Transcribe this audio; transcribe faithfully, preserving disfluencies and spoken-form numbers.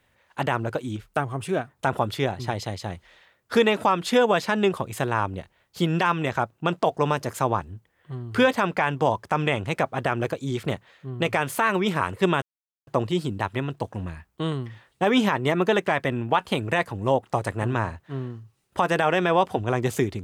อดัมแล้วก็อีฟตามความเชื่อตามความเชื่อใช่ๆๆคือในความเชื่อเวอร์ชันนึงของอิสลามเนี่ยหินดำเนี่ยครับมันตกลงมาจากสวรรค์เพื่อทำการบอกตำแหน่งให้กับอดัมแล้วก็อีฟเนี่ยในการสร้างวิหารขึ้นมาตรงที่หินดำเนี่ยมันตกลงมาและวิหารเนี้ยมันก็เลยกลายเป็นวัดแห่งแรกของโลกต่อจากนั้นมาพอจะเดาได้ไหมว่าผมกำลังจะสื่อถึง